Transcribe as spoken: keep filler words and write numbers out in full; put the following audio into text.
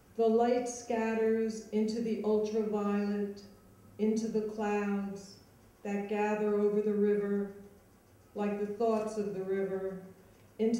The light scatters into the ultraviolet, into the clouds that gather over the river, like the thoughts of the river, into